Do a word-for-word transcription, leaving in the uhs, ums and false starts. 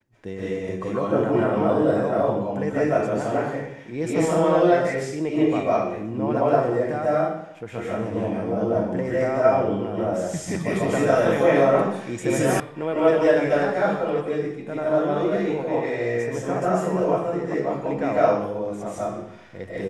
te, te coloca una armadura de dragón completa al personaje y esa, y esa armadura es inequipable, no, no la podía quitar. Yo ya tenía una armadura completa, una de las cositas del juego, ¿no? Y se me, no me podía quitar el casco, no me podía quitar la armadura y como que se me estaba haciendo bastante complicado pasarlo. Este,